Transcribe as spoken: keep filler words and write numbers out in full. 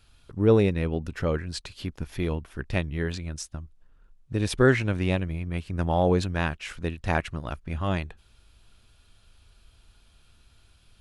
It really enabled the Trojans to keep the field for ten years against them, the dispersion of the enemy making them always a match for the detachment left behind.